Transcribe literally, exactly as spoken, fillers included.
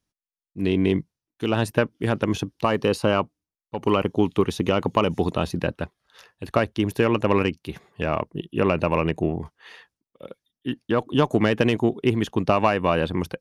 niin, niin kyllähän sitä ihan tämmöisessä taiteessa ja populaarikulttuurissakin aika paljon puhutaan sitä, että, että kaikki ihmiset on jollain tavalla rikki ja jollain tavalla niin kuin, joku meitä niin kuin ihmiskuntaa vaivaa ja semmoista